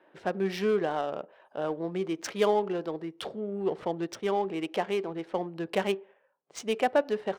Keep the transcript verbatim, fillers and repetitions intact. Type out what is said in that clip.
Le fameux jeu là, heu, où on met des triangles dans des trous en forme de triangle et des carrés dans des formes de carrés. S'il est capable de faire